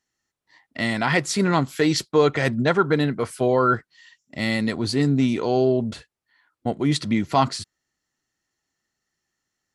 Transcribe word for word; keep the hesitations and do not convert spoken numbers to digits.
And I had seen it on Facebook. I had never been in it before. And it was in the old, what used to be Fox's